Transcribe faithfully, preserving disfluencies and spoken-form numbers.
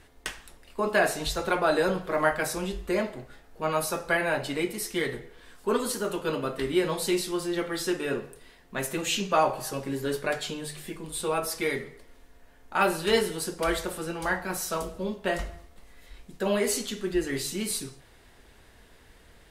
O que acontece? A gente está trabalhando para marcação de tempo com a nossa perna direita e esquerda. Quando você está tocando bateria, não sei se vocês já perceberam, mas tem o chimbal, que são aqueles dois pratinhos que ficam do seu lado esquerdo. Às vezes você pode estar fazendo marcação com o pé. Então esse tipo de exercício